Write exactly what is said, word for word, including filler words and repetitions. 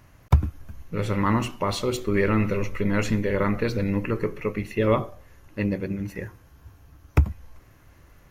Los hermanos Paso estuvieron entre los primeros integrantes del núcleo que propiciaba la independencia.